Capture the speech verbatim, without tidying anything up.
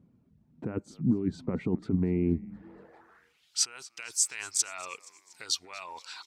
that's really special to me. So that, that stands out as well.